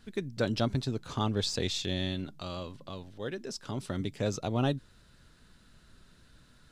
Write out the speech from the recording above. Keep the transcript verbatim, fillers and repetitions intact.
We could d- jump into the conversation of of where did this come from? Because I, when I